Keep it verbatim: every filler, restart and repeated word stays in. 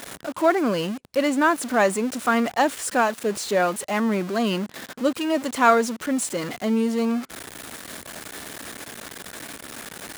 Accordingly, it is not surprising to find F. Scott Fitzgerald's Amory Blaine looking at the towers of Princeton and musing,